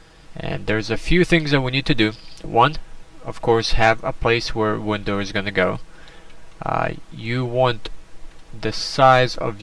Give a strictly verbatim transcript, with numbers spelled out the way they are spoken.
And there's a few things that we need to do. One, of course, have a place where window is going to go. Uh, you want the size of